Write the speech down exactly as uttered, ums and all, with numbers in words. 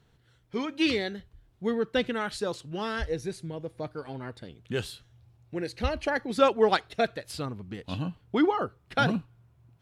who again, we were thinking to ourselves, why is this motherfucker on our team? Yes. When his contract was up, we're like, cut that son of a bitch. Uh-huh. We were. Cut uh-huh. him.